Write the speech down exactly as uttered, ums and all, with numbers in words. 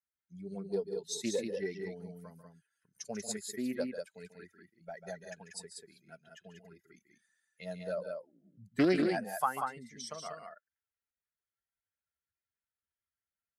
You want to be able to see that jig going from twenty-six feet up to twenty-three feet, back down to twenty-six feet, up to twenty-three feet. And uh, doing that fine-tunes your sonar.